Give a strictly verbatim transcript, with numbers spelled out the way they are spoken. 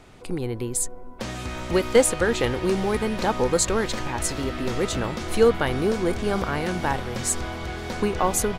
communities. With this version, we more than double the storage capacity of the original, fueled by new lithium-ion batteries. We also